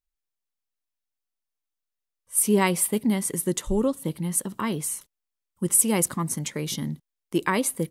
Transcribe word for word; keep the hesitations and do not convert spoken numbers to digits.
Sea ice thickness is the total thickness of ice. With sea ice concentration, the ice thickness